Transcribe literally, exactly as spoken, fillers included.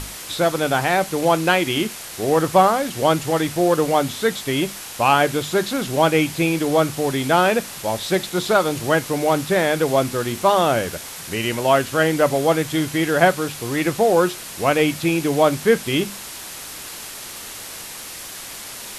seven and a half to one ninety. Four to fives, one twenty-four to one sixty. Five to sixes, one eighteen to one forty-nine, while six to sevens went from one ten to one thirty-five. Medium and large frame double one and two feeder heifers, three to fours, one eighteen to one fifty.